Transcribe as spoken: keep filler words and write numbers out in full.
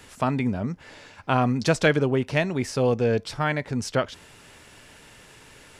funding them. Um, just over the weekend, we saw the China construction